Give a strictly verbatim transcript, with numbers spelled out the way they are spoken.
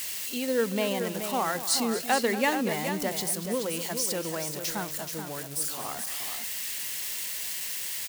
either man in the car, two other young men, Duchess and Woolley, have stowed away in the trunk of the warden's car.